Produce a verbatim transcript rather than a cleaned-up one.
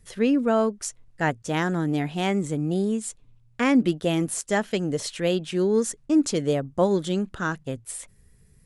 three rogues got down on their hands and knees and began stuffing the stray jewels into their bulging pockets.